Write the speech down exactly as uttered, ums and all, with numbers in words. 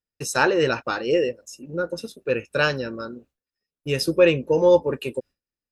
se sale de las paredes, así, una cosa súper extraña, mano. Y es súper incómodo porque